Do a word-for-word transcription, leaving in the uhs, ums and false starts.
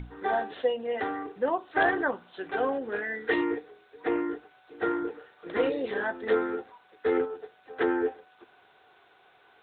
Nothing is no final, so don't worry. Be happy.